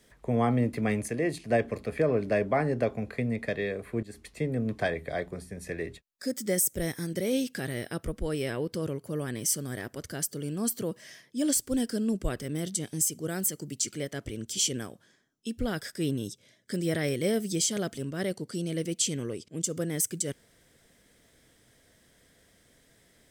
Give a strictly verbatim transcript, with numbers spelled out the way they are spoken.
Cum oamenii te mai înțelegi, le dai portofelul, le dai bani, dar cu un câine care fuge spre tine, nu tare că ai cum să te înțelegi. Cât despre Andrei, care, apropo, e autorul coloanei sonore a podcastului nostru, el spune că nu poate merge în siguranță cu bicicleta prin Chișinău. Îi plac câinii. Când era elev, ieșea la plimbare cu câinele vecinului, un ciobănesc ger...